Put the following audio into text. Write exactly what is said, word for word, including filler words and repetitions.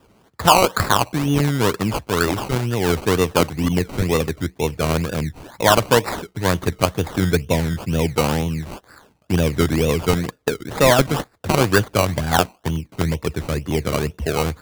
call it copying or inspiration or sort of like remixing what other people have done. And a lot of folks who are on TikTok assume that Bones know Bones, you know, videos. And so I just kind of riffed on that and came up with this idea that I would pour